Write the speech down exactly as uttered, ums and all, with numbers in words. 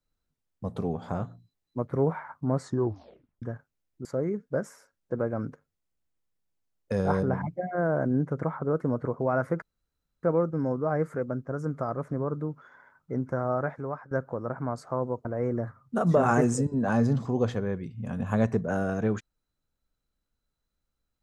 مطروح ها. مطروح مصيف ده صيف بس تبقى جامدة. احلى أه. حاجة ان انت تروحها دلوقتي مطروح. وعلى فكرة برضو الموضوع هيفرق بقى، انت لازم تعرفني برضو انت رايح لوحدك ولا رايح مع اصحابك ولا العيلة، لا بقى، عشان تفرق. عايزين عايزين خروجه شبابي، يعني حاجه تبقى روش.